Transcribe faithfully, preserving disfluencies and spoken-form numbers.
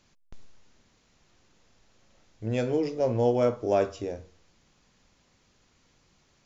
мне нужно новое платье